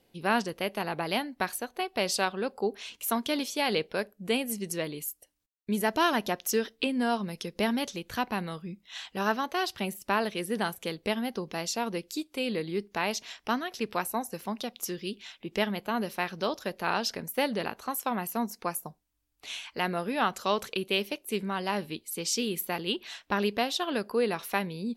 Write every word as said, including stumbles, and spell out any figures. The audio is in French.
rivage de tête à la baleine par certains pêcheurs locaux qui sont qualifiés à l'époque d'individualistes. Mis à part la capture énorme que permettent les trappes à morue, leur avantage principal réside en ce qu'elles permettent aux pêcheurs de quitter le lieu de pêche pendant que les poissons se font capturer, lui permettant de faire d'autres tâches comme celle de la transformation du poisson. La morue, entre autres, était effectivement lavée, séchée et salée par les pêcheurs locaux et leurs familles